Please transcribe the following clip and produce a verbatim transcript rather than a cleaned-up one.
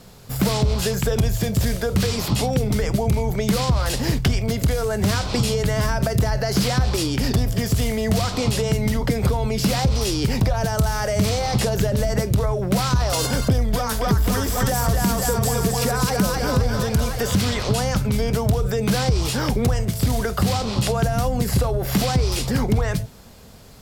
Phones as I listen to the bass boom, it will move me on, keep me feeling happy in a habitat that's shabby. If you see me walking, then you can call me Shaggy. Got a lot of hair cause I let it grow wild. Been rock rock freestyle since I was a child. Underneath the street lamp, middle of the night. Went to the club but I only saw a fight. Went